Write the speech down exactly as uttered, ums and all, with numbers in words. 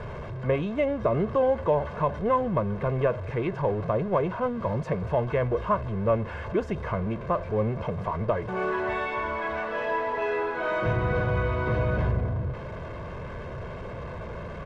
美英等多國及歐盟近日企圖詆毀香港情況嘅抹黑言論，表示強烈不滿同反對。